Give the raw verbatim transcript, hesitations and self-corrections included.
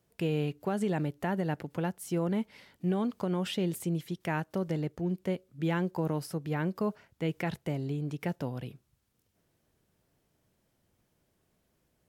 che quasi la metà della popolazione non conosce il significato delle punte bianco-rosso-bianco dei cartelli indicatori.